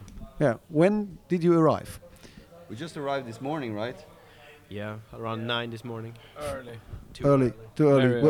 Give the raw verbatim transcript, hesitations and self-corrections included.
Yeah. When did you arrive? We just arrived this morning, right? Yeah, around nine this morning. Early. Too early. early. Too early. early.